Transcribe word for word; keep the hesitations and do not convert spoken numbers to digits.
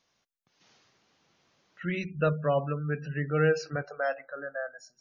Treat the problem with rigorous mathematical analysis.